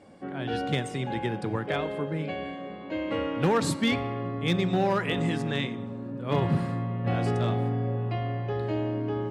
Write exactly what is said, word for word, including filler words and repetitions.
I just can't seem to get it to work out for me. Nor speak anymore in his name. Oh, that's tough.